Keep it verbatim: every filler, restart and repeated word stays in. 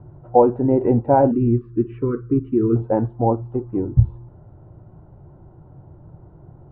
alternate entire leaves with short petioles and small stipules.